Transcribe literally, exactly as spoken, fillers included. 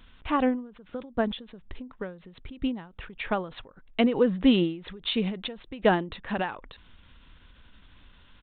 pattern was of little bunches of pink roses peeping out through trellis work, and it was these which she had just begun to cut out.